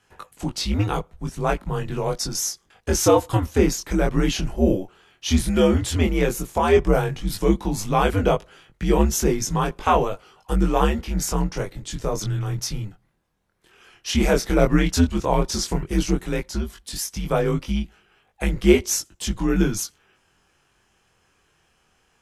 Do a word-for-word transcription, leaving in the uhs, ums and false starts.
for teaming up with like-minded artists. A self-confessed collaboration whore, she's known to many as the firebrand whose vocals livened up Beyoncé's My Power on the Lion King soundtrack in two thousand nineteen. She has collaborated with artists from Ezra Collective to Steve Aoki and Ghetts to Gorillaz.